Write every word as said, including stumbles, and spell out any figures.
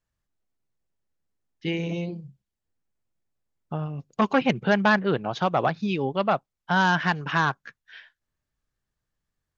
จริงเออเออก็เห็นเพื่อนบ้านอื่นเนาะชอบแบบว่าหิวก็แบบอ่าหั่นผัก